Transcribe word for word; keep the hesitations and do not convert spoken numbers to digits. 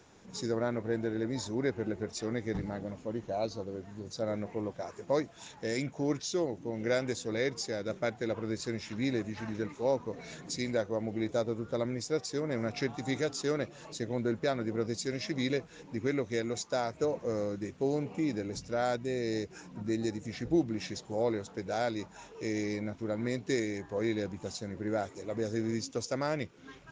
si dovranno prendere le misure per le persone che rimangono fuori casa, dove saranno collocate. Poi è in corso, con grande solerzia da parte della Protezione Civile, i Vigili del Fuoco, il Sindaco ha mobilitato tutta l'amministrazione, una certificazione secondo il piano di Protezione Civile di quello che è lo stato eh, dei ponti, delle strade, degli edifici pubblici, scuole, ospedali e naturalmente poi le abitazioni private. L'abbiate visto stamani.